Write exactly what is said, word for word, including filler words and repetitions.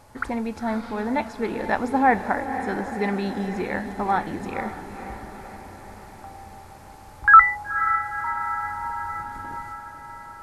It's going to be time for the next video. That was the hard part, so this is going to be easier, a lot easier.